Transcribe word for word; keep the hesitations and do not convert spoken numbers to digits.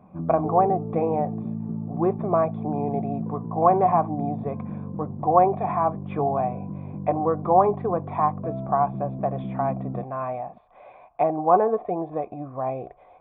but I'm going to dance with my community. We're going to have music. We're going to have joy. And we're going to attack this process that has tried to deny us. And one of the things that you write